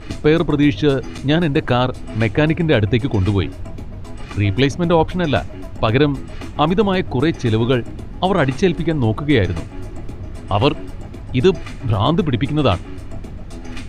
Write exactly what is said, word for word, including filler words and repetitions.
Spare പ്രതീക്ഷിച്ച് ഞാൻ എൻ്റെ കാർ മെക്കാനിക്കിൻ്റെ അടുത്തേക്ക് കൊണ്ടുപോയി. റീപ്ലേസ്മെൻ്റ് ഓപ്ഷനല്ല, പകരം അമിതമായ കുറേ ചിലവുകൾ അവർ അടിച്ചേൽപ്പിക്കാൻ നോക്കുകയായിരുന്നു. അവർ ഇത് ഭ്രാന്ത് പിടിപ്പിക്കുന്നതാണ്.